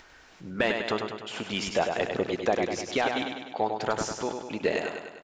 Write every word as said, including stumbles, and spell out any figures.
Benton, sudista e proprietario di schiavi, contrastò l'idea.